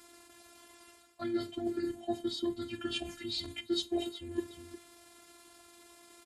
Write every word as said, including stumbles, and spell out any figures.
Ayatollah est professeur d'éducation physique et sportive.